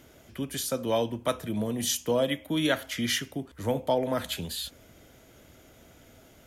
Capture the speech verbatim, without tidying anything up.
Instituto Estadual do Patrimônio Histórico e Artístico João Paulo Martins.